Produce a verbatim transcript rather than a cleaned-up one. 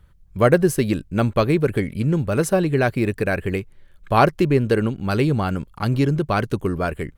வடதிசையில் நம் பகைவர்கள் இன்னும் பலசாலிகளாக இருக்கிறார்களே, பார்த்திபேந்திரனும் மலையமானும் அங்கிருந்து பார்த்துக் கொள்வார்கள்.